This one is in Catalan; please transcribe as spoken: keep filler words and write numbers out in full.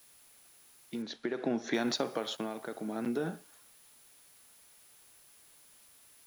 Inspira confiança al personal que comanda?